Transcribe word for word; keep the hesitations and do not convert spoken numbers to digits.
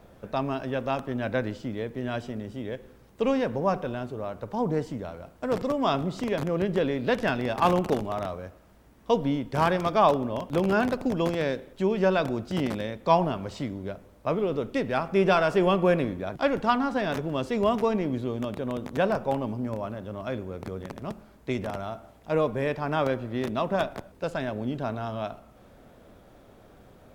Tama Yata Pina Daddy Shire, Pina Shin Shire, through your Bawata Lansura, the Powder Shira. I don't throw my Mishira, Nolinjali, Letjali, Alonco Marawe. Hobi, Dari Magauno, Longan the Kuloye, Joe Yalago Gene, Kauna Mashiga. I will do Tibia, Tijara say one going to I do Tana say, I do say one going to be no, General Yala Kauna Mamio and General I will go in, no? Tijara, I don't pay Tana, now that's I want you Tana.